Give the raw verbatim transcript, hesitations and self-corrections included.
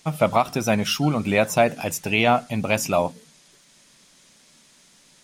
Er verbrachte seine Schul- und Lehrzeit als Dreher in Breslau.